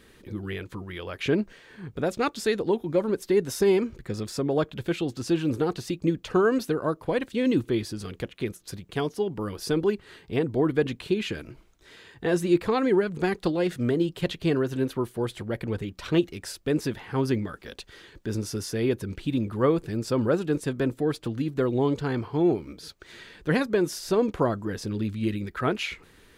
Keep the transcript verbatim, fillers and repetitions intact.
who ran for re-election. But that's not to say that local government stayed the same. Because of some elected officials' decisions not to seek new terms, there are quite a few new faces on Ketchikan City Council, Borough Assembly, and Board of Education. As the economy revved back to life, many Ketchikan residents were forced to reckon with a tight, expensive housing market. Businesses say it's impeding growth, and some residents have been forced to leave their longtime homes. There has been some progress in alleviating the crunch.